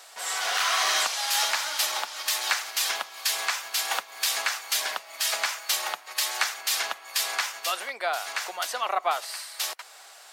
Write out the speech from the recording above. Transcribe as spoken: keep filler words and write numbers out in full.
Doncs vinga, comencem el repàs.